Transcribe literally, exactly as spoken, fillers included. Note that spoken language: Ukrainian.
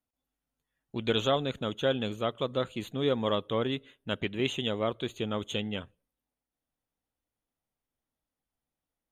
У державних навчальних закладах існує мораторій на підвищення вартості навчання.